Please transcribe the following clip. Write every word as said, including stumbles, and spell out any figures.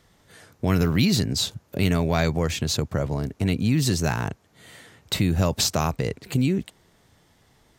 one of the reasons, you know, why abortion is so prevalent, and it uses that to help stop it. Can you